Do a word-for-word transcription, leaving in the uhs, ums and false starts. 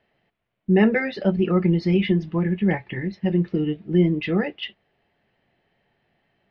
Members of the organization's board of directors have included Lynn Jurich.